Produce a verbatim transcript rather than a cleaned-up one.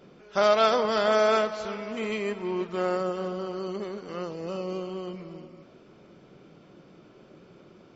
حرمت می بودم